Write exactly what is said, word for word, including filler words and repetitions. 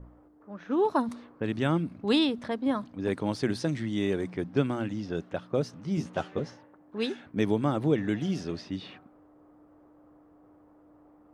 Bonjour. Vous allez bien? Oui, très bien. Vous avez commencé le cinq juillet avec deux mains lisent Tarkos, disent Tarkos, Oui. mais vos mains à vous, elles le lisent aussi.